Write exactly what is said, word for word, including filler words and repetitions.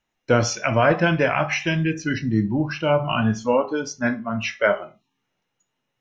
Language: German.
Das Erweitern der Abstände zwischen den Buchstaben eines Wortes nennt man Sperren.